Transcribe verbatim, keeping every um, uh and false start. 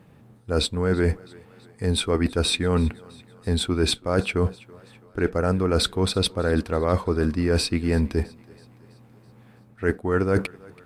Las nueve, en su habitación, en su despacho, preparando las cosas para el trabajo del día siguiente. Recuerda que